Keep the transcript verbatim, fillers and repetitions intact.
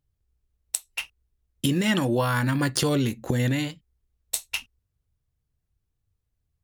Ineno warna macol i kwene?